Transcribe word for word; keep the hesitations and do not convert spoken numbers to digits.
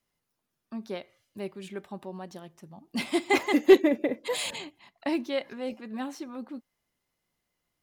OK. Bah, écoute, je le prends pour moi directement. OK, bah, écoute, merci beaucoup.